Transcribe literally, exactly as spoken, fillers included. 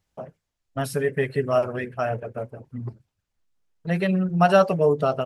मैं सिर्फ एक ही बार वही खाया करता था। लेकिन मजा तो बहुत आता